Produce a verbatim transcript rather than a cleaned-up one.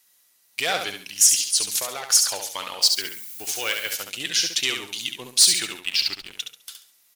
Gerwin ließ sich zum Verlagskaufmann ausbilden, bevor er evangelische Theologie und Psychologie studierte.